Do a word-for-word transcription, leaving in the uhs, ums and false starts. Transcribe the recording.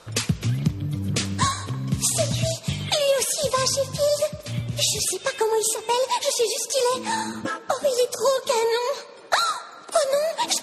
C'est lui. Lui aussi il va à Sheffield. Je sais pas comment il s'appelle, je sais juste qu'il est... Oh, il est trop canon. Oh non,